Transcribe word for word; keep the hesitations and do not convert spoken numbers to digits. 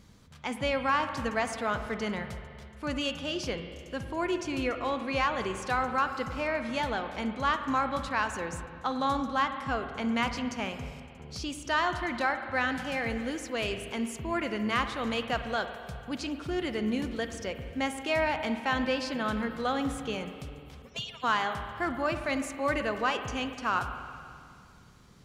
As they arrived to the restaurant for dinner, for the occasion, the forty-two-year-old reality star rocked a pair of yellow and black marble trousers, a long black coat and matching tank. She styled her dark brown hair in loose waves and sported a natural makeup look, which included a nude lipstick, mascara and foundation on her glowing skin. Meanwhile, her boyfriend sported a white tank top,